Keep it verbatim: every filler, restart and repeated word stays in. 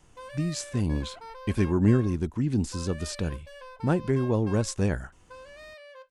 These things, if they were merely the grievances of the study, might very well rest there.